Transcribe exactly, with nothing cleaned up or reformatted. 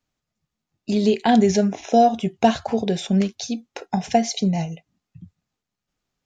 Il est un des hommes forts du parcours de son équipe en phase finale.